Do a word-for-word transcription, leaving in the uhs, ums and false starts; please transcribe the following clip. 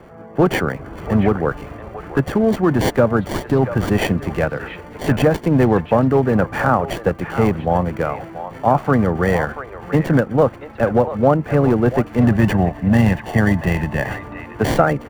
butchering, and woodworking. The tools were discovered still positioned together, suggesting they were bundled in a pouch that decayed long ago, offering a rare, intimate look at what one Paleolithic individual may have carried day to day. The site,